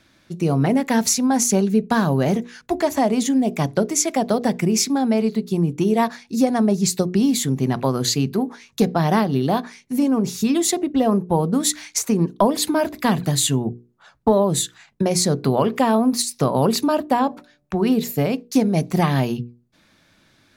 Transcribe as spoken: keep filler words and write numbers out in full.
Βελτιωμένα καύσιμα Selvi Power που καθαρίζουν εκατό τοις εκατό τα κρίσιμα μέρη του κινητήρα για να μεγιστοποιήσουν την απόδοσή του και παράλληλα δίνουν χίλιους επιπλέον πόντους στην All Smart κάρτα σου. Πώς? Μέσω του All Count στο All Smart App που ήρθε και μετράει.